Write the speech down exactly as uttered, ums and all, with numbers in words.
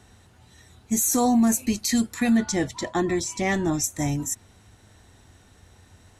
His soul must be too primitive to understand those things.